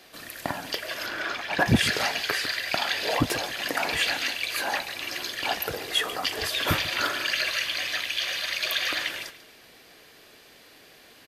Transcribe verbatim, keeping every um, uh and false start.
and about snakes and water in the ocean, so hopefully you'll love this.